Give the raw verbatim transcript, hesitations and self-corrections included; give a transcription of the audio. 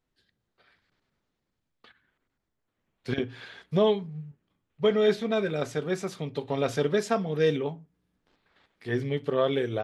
Sí. No, bueno, es una de las cervezas junto con la cerveza Modelo, que es muy probable